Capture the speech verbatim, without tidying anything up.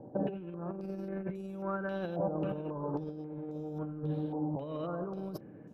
ولا تقربون. قالوا